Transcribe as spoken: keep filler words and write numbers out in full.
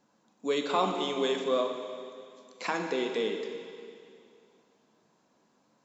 We come in with a candidate.